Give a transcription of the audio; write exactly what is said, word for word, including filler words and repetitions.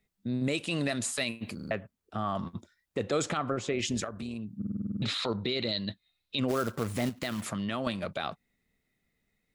making them think that um, that those conversations are being forbidden in order to prevent them from knowing about